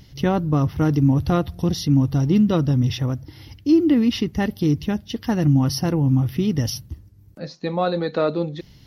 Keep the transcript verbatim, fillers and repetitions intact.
اعتیاد با افراد معتاد قرص معتادین داده می شود. این روش ترک اعتیاد چقدر مؤثر و مفید است؟ استعمال متادون